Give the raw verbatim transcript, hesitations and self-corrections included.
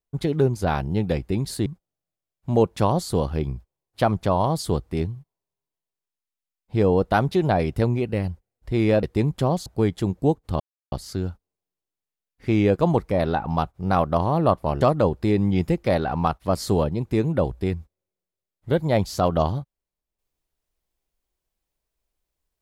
chữ đơn giản nhưng đầy tính suy. Một chó sủa hình, trăm chó sủa tiếng. Hiểu tám chữ này theo nghĩa đen thì để tiếng chó quê Trung Quốc thọ xưa. Khi có một kẻ lạ mặt nào đó lọt vào chó đầu tiên nhìn thấy kẻ lạ mặt và sủa những tiếng đầu tiên. Rất nhanh sau đó,